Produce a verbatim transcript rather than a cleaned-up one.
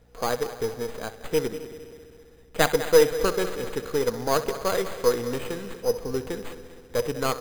private business activity. Cap and trade's purpose is to create a market price for emissions or pollutants that did not